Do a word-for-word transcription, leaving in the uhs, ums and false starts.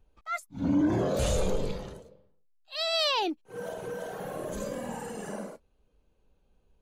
één.